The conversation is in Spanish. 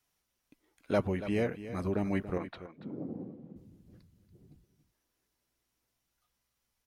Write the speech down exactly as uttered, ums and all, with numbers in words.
La Bouvier madura muy pronto.